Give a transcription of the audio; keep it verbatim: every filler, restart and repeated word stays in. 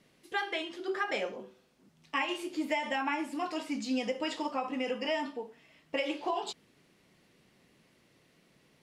pra dentro do cabelo. Aí se quiser dar mais uma torcidinha depois de colocar o primeiro grampo, pra ele continuar